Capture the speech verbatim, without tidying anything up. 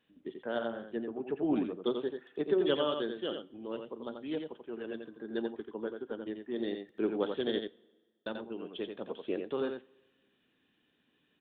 está yendo mucho público. Entonces, este es un llamado de atención, no es por más días, porque obviamente entendemos que el comercio también tiene preocupaciones, estamos de un ochenta por ciento de